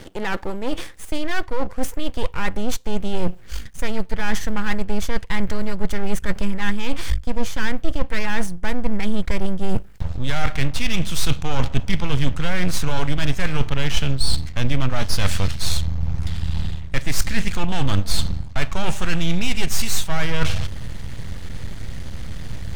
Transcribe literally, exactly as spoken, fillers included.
इलाकों में सेना को घुसने के आदेश दे दिए। संयुक्त राष्ट्र महानिदेशक एंटोनियो गुटेरेस का कहना है कि वे शांति के प्रयास बंद नहीं करेंगे। We are continuing to support the people of Ukraine through our humanitarian operations and human rights efforts. At this critical moment, I call for an immediate ceasefire